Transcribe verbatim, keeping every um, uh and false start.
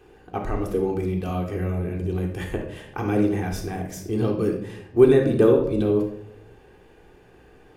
I promise there won't be any dog hair on it or anything like that. I might even have snacks, you know, but wouldn't that be dope, you know?